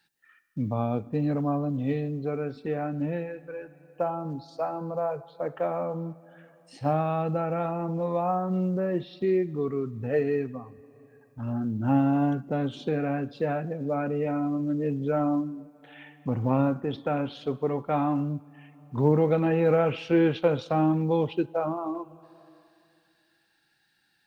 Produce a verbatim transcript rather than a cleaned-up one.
Bhakti-nirmala-nirjarasya nivrittam samrakshakam Sadaram Vandashi Gurudevam Anatashracharya Varyam Nijam Gurvatishta Suprokam Guru Ganayira Shisha Sambhushitam